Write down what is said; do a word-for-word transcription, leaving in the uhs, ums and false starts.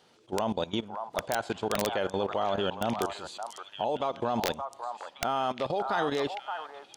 grumbling. Even a passage we're going to look at in a little while here in Numbers is all about grumbling. Um, the whole congregation